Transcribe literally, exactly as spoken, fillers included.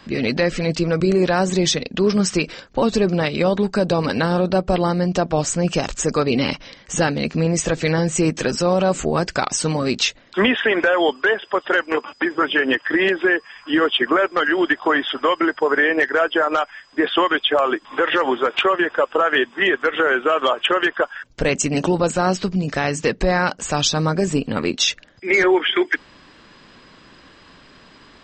Bi oni definitivno bili razriješeni dužnosti, potrebna je i odluka Doma naroda parlamenta Bosne i Hercegovine. Zamjenik ministra financija i trezora Fuad Kasumović. Mislim da je ovo bespotrebno izlaženje krize i očigledno ljudi koji su dobili povjerenje građana gdje su obećali državu za čovjeka, prave dvije države za dva čovjeka. Predsjednik kluba zastupnika es de pe a Saša Magazinović. Nije uopšte upit